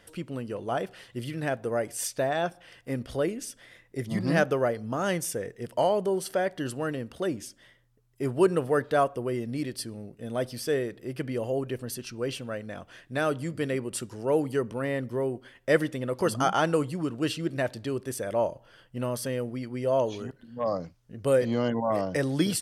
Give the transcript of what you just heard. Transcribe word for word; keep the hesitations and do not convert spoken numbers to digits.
people in your life, if you didn't have the right staff in place, if you mm-hmm. didn't have the right mindset, if all those factors weren't in place, it wouldn't have worked out the way it needed to. And like you said, it could be a whole different situation right now. Now you've been able to grow your brand, grow everything. And of course, mm-hmm. I, I know you would wish you wouldn't have to deal with this at all. You know what I'm saying? We we all would. Right. But you ain't lying. At least